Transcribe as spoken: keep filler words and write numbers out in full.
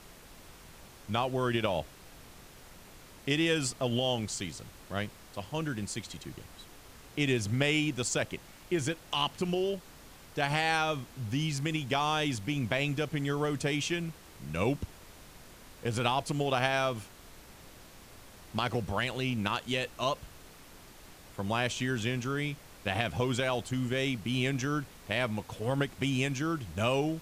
Not worried at all. It is a long season, right? It's one hundred sixty-two games. It is May the second. Is it optimal to have these many guys being banged up in your rotation? Nope. Is it optimal to have Michael Brantley not yet up from last year's injury? To have Jose Altuve be injured? To have McCormick be injured? No.